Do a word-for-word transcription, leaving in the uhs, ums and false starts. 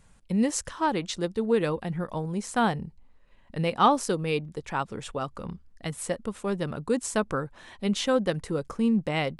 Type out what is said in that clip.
In this cottage lived a widow and her only son, and they also made the travelers welcome, and set before them a good supper, and showed them to a clean bed,